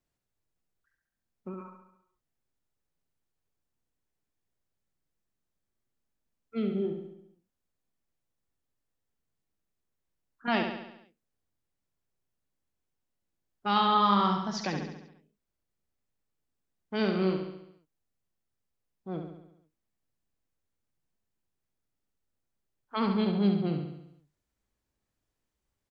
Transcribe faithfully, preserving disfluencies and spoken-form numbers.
うん。うんうん。はい。ああ、確かに。うんうん。うん。うんうんうんうん。